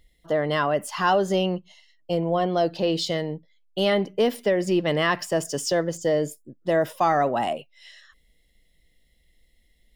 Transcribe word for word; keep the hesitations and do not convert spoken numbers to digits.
there now. It's housing in one location. And if there's even access to services, they're far away.